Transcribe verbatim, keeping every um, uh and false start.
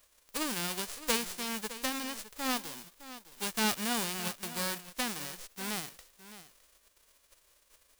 Una was facing the feminist problem without knowing what the word feminist meant.